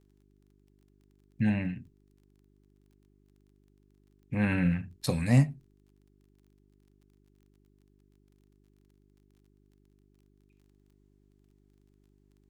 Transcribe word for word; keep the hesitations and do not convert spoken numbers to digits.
うん。うん。そうね。